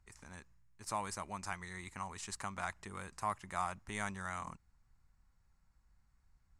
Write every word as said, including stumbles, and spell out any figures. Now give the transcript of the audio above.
and it it's always that one time a year you can always just come back to it, talk to God, be on your own.